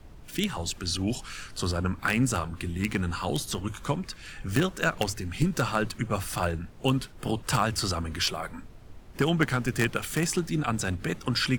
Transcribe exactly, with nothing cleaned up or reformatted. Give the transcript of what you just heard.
Viehhausbesuch zu seinem einsam gelegenen Haus zurückkommt, wird er aus dem Hinterhalt überfallen und brutal zusammengeschlagen. Der unbekannte Täter fesselt ihn an sein Bett und schlägt